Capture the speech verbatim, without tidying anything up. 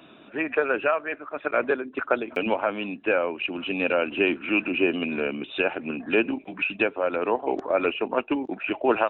في ثلاثة بين خاصة العدالة الانتقالية. المحامي نتاعو شو الجنرال جاي في جودو، جاي من الساحل من بلاده، وباش يدافع على روحه وعلى سمعته، وباش يقول حق